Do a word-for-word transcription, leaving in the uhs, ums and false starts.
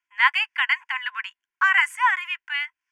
நகை கடன் தள்ளுபடி அரசு அறிவிப்பு.